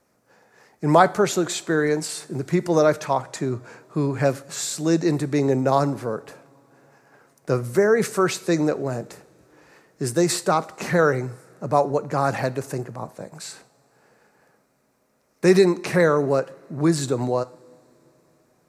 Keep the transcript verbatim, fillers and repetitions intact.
In my personal experience, in the people that I've talked to who have slid into being a non-vert, the very first thing that went is they stopped caring about what God had to think about things. They didn't care what wisdom was.